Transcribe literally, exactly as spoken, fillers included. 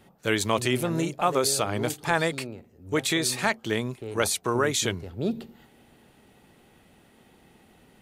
There is not even the other sign of panic, which is hackling respiration.